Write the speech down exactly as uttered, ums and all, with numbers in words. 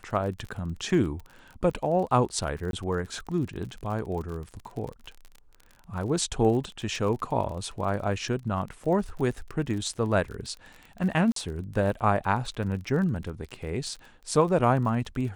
tried to come too, but all outsiders were excluded by order of the court. I was told to show cause why I should not forthwith produce the letters, and answered that I asked an adjournment of the case so that I might be